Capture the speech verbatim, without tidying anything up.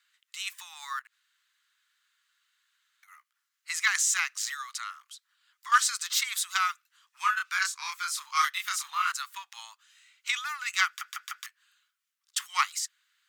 D Ford, he's got sacked zero times. Versus the Chiefs, who have one of the best offensive or defensive lines in football, he literally got p- p- p- twice.